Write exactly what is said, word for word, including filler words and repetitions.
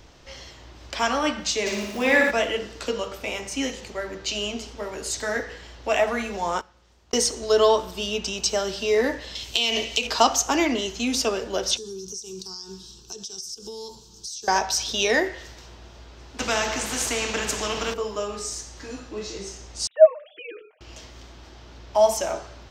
kind of like gym wear, but it could look fancy. Like you could wear it with jeans, you could wear it with a skirt, whatever you want. This little V detail here, and it cups underneath you so it lifts your boobs at the same time. Adjustable straps here. The back is the same, but it's a little bit of a low scoop, which is so cute. Also,